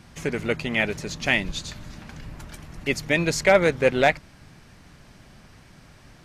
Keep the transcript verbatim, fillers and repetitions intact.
method of looking at it has changed. It's been discovered that lactose